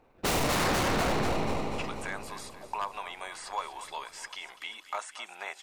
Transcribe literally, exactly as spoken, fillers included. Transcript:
Čuli cenzus, uglavnom imaju svoje uslove s kim bi, a s kim neće